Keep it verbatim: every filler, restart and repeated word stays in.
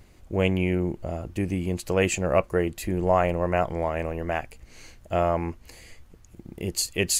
when you uh, do the installation or upgrade to Lion or Mountain Lion on your Mac. Um, it's it's